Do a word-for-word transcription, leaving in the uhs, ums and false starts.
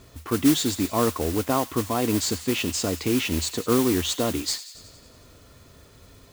produces the article without providing sufficient citations to earlier studies.